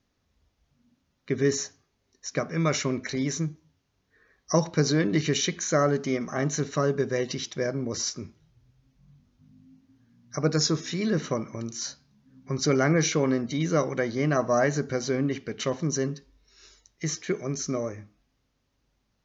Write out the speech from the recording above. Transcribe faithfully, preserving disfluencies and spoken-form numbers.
Gewiss, es gab immer schon Krisen, auch persönliche Schicksale, die im Einzelfall bewältigt werden mussten. Aber dass so viele von uns und so lange schon in dieser oder jener Weise persönlich betroffen sind, ist für uns neu.